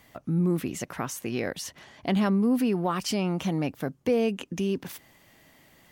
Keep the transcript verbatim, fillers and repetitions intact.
movies across the years and how movie watching can make for big, deep